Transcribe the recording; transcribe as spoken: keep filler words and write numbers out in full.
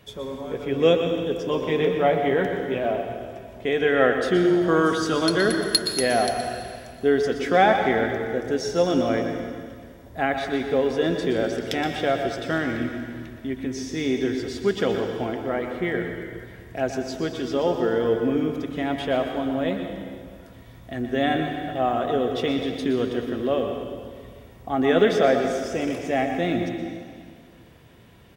If you look, it's located right here. Yeah. Okay, there are two per cylinder. Yeah. There's a track here that this solenoid actually goes into as the camshaft is turning. You can see there's a switchover point right here. As it switches over, it will move the camshaft one way, and then uh, it will change it to a different load. On the other side, it's the same exact thing.